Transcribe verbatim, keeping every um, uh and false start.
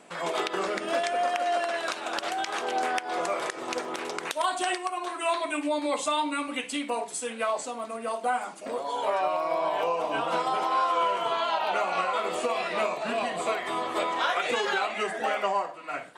Well, I'll tell you what I'm going to do. I'm going to do one more song, then I'm going to get T-Boat to sing y'all some. I know y'all dying for it. Oh, oh, no, man, I done sung enough. You keep singing. I told you I'm just playing the harp tonight.